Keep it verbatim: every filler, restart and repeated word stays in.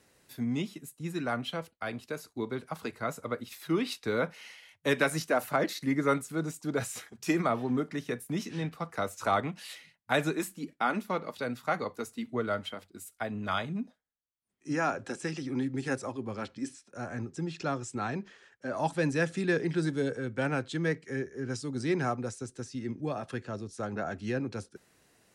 Für mich ist diese Landschaft eigentlich das Urbild Afrikas, aber ich fürchte, dass ich da falsch liege, sonst würdest du das Thema womöglich jetzt nicht in den Podcast tragen. Also ist die Antwort auf deine Frage, ob das die Urlandschaft ist, ein Nein? Ja, tatsächlich, und mich hat es auch überrascht. Die ist äh, ein ziemlich klares Nein. Äh, auch wenn sehr viele, inklusive äh, Bernhard Jimmek, äh, das so gesehen haben, dass, das, dass sie im Urafrika sozusagen da agieren und das